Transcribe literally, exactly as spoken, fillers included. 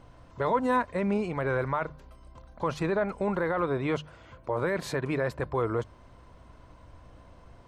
Begoña, Emi y María del Mar consideran un regalo de Dios poder servir a este pueblo.